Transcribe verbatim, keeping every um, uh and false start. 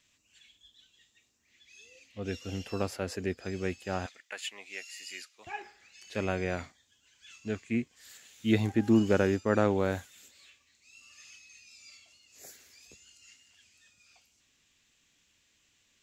और देखो इसने थोड़ा सा ऐसे देखा कि भाई क्या है, टच नहीं किया किसी चीज़ को, चला गया। जबकि यहीं पे दूध वगैरह भी पड़ा हुआ है।